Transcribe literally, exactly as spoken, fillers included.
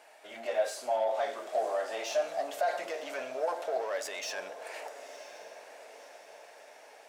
You get a small hyperpolarization, and in fact you get even more polarization